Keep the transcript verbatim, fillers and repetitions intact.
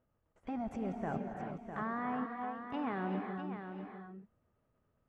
Say that to yourself. I am